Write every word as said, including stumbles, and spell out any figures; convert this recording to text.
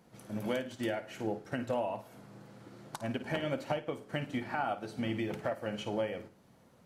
and wedge the actual print off. And depending on the type of print you have, this may be the preferential way of